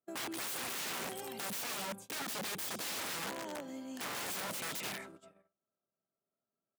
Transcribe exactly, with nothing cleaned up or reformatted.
future.